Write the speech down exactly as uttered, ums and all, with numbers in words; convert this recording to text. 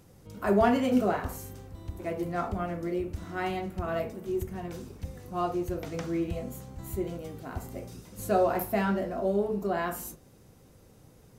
I wanted it in glass. Like I did not want a really high-end product with these kind of qualities of ingredients sitting in plastic. So I found an old glass